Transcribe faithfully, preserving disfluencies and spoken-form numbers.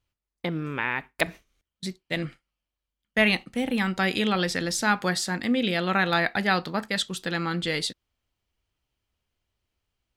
En mäkkä. Sitten perja- perjantai-illalliselle saapuessaan Emilia ja Lorelai ajautuvat keskustelemaan Jason.